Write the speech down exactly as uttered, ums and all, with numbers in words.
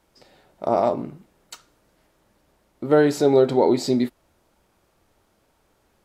Um, very similar to what we've seen before.